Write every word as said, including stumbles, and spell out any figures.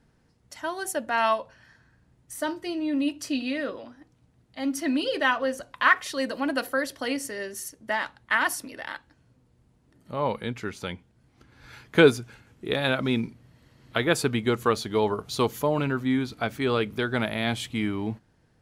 Tell us about something unique to you. And to me, that was actually the, one of the first places that asked me that. Oh, interesting. Because, yeah, I mean, I guess it'd be good for us to go over. So phone interviews, I feel like they're going to ask you